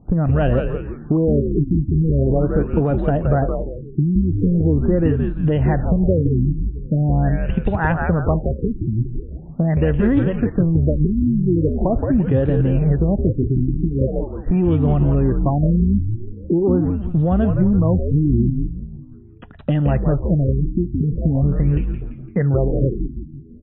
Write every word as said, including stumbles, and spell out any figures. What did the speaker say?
on Reddit, with a website, but one of the things they did is they had ten days, and people asked them a bunch of questions, and they're very interesting, but maybe the question's good, and the, his answers are good. He was the one really responding. It was one of the most viewed, and like most analytics, you can see anything in Reddit.